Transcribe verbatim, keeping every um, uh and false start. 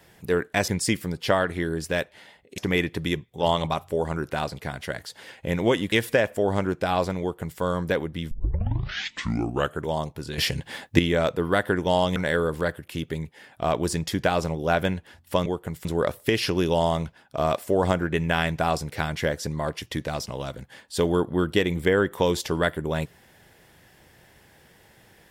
There, as you can see from the chart here, is that estimated to be along about four hundred thousand contracts. And what you, if that four hundred thousand were confirmed, that would be to a record long position. The uh, the record long era of record keeping uh, was in two thousand eleven. Funds were, funds were officially long uh, four hundred nine thousand contracts in March of two thousand eleven. So we're we're getting very close to record length.